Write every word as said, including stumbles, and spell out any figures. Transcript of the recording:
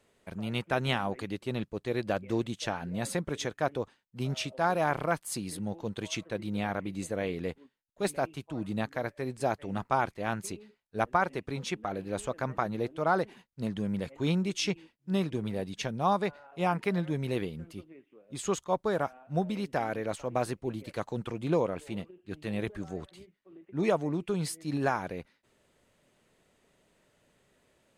Netanyahu, che detiene il potere da dodici anni, ha sempre cercato di incitare al razzismo contro i cittadini arabi di Israele. Questa attitudine ha caratterizzato una parte, anzi la parte principale della sua campagna elettorale nel duemilaquindici, nel duemiladiciannove e anche nel duemilaventi. Il suo scopo era mobilitare la sua base politica contro di loro al fine di ottenere più voti. Lui ha voluto instillare